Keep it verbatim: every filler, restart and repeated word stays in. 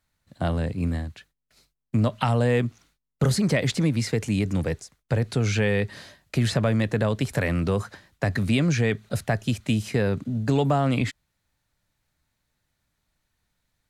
ale ináč. No ale prosím ťa, ešte mi vysvetlí jednu vec, pretože keď už sa bavíme teda o tých trendoch, tak viem, že v takých tých globálnejších